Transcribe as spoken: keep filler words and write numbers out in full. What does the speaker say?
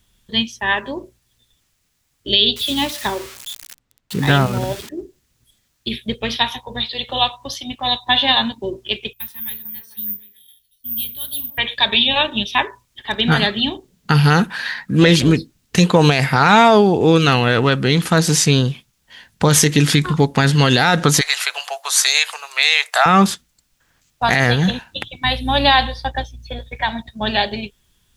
condensado, leite e Nescau. Que Aí da eu hora. modo e depois faço a cobertura e coloco por cima e coloco pra gelar no bolo. Porque tem que passar mais ou menos assim um dia todinho pra ele ficar bem geladinho, sabe? Ficar bem Ah, molhadinho, aham. Mas me- gostoso. tem como errar ou, ou não? É, ou é bem fácil assim. Pode ser que ele fique um pouco mais molhado, pode ser que ele fique um pouco seco no meio e tal. Pode É, ser que né? ele fique mais molhado, só que assim, se ele ficar muito molhado, ele